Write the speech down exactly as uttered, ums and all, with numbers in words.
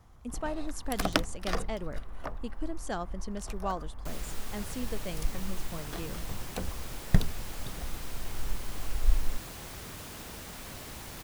In spite of his prejudice against Edward, he could put himself into Mister Walder's place and see the thing from his point of view.